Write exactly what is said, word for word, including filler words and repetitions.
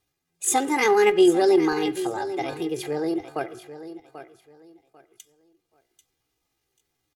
Something I want to be really mindful of that I think is really important